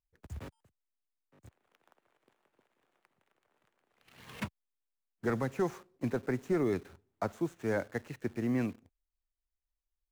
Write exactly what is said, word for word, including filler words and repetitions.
Горбачев интерпретирует отсутствие каких-то перемен